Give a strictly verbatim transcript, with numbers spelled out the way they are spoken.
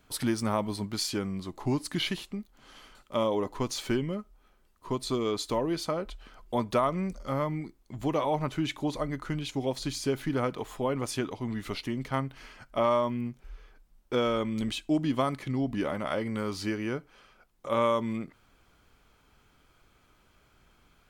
ausgelesen habe, so ein bisschen so Kurzgeschichten äh, oder Kurzfilme, kurze Stories halt. Und dann ähm, wurde auch natürlich groß angekündigt, worauf sich sehr viele halt auch freuen, was ich halt auch irgendwie verstehen kann. Ähm, ähm, nämlich Obi-Wan Kenobi, eine eigene Serie. Ähm,